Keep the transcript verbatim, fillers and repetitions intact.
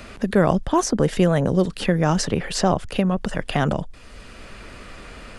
The girl, possibly feeling a little curiosity herself, came up with her candle.